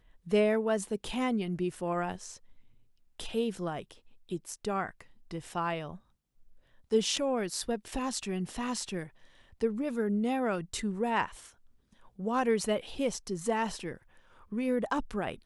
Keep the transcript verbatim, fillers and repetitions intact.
There was the canyon before us, cave-like, its dark defile. The shores swept faster and faster, the river narrowed to wrath. Waters that hissed disaster reared upright